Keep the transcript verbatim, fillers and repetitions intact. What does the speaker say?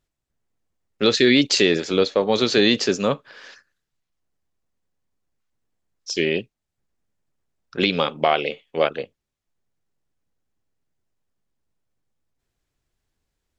Los ceviches, los famosos ceviches, ¿no? Sí. Lima, vale, vale.